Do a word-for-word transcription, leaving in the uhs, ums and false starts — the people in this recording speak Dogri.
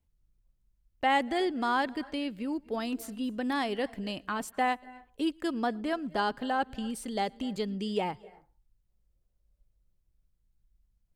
पैदल मार्ग ते व्यू पाँइट्स गी बनाए रक्खने आस्तै इक मध्यम दाखला फीस लैती जंदी ऐ।